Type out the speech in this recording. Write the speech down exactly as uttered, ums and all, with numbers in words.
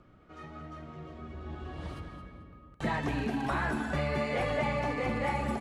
Jadi manten.